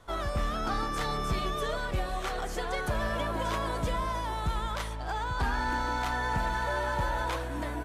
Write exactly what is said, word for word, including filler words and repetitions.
어쩐지 두려워 어쩐지 두려워져.